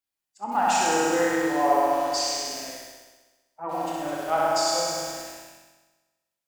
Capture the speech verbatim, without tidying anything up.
I'm not sure where you are on this today. I want you to know that God is so